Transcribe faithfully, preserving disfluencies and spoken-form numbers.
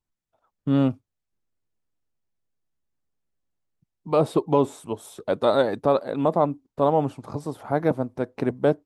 امم بس بص بص ط- ط- المطعم طالما مش متخصص في حاجة، فانت الكريبات